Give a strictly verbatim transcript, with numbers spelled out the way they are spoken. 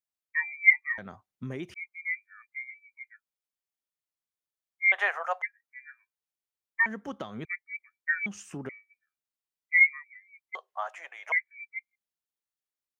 呢，媒体这时候他，但是不等于苏辙啊，据理中。